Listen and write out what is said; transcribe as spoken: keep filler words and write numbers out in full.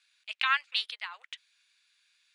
I can't make it out.